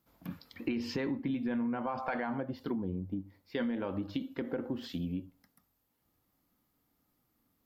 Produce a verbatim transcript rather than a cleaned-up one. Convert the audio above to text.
Esse utilizzano una vasta gamma di strumenti, sia melodici che percussivi.